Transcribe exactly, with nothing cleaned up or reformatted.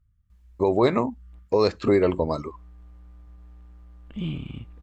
¿Algo bueno o destruir algo malo? Eh,